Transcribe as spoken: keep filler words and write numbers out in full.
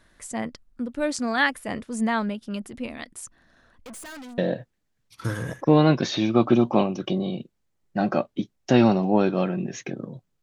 accent. The personal accent was now making its appearance. It sounded... えー、僕はなんか修学旅行の時になんか行ったような覚えがあるんですけど、